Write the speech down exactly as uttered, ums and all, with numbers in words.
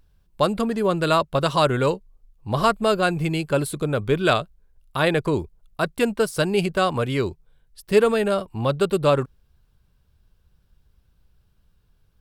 పంతొమ్మిది వందల పదహారులో మహాత్మా గాంధీని కలుసుకున్న బిర్లా, ఆయనకు అత్యంత సన్నిహిత మరియు స్థిరమైన మద్దతుదారుడు.